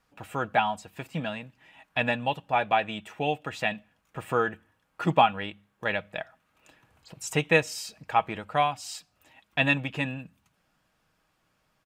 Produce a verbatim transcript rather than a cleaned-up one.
preferred balance of fifty million dollars, and then multiply by the twelve percent preferred coupon rate right up there. So let's take this and copy it across, and then we can